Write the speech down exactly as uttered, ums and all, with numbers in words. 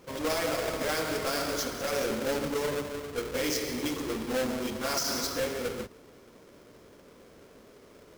Tu hai la più grande banca centrale del mondo, del paese più ricco del mondo, il massimo rispetto alla